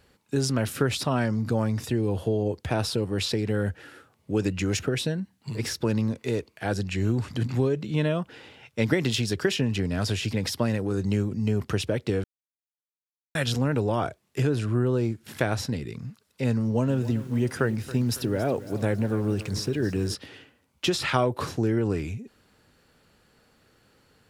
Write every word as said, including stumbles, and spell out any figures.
This is my first time going through a whole Passover Seder with a Jewish person, mm-hmm. explaining it as a Jew would, you know? And granted, she's a Christian Jew now, so she can explain it with a new new perspective. I just learned a lot. It was really fascinating. And one of the reoccurring themes throughout, that I've never really considered, is just how clearly